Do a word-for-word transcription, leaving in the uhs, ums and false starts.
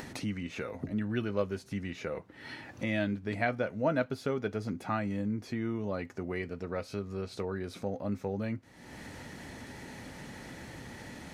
T V show, and you really love this T V show, and they have that one episode that doesn't tie into like the way that the rest of the story is full unfolding.